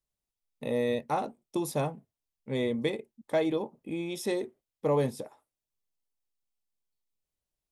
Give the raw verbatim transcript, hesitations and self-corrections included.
Eh, A, Tusa, eh, B, Cairo y C, Provenza.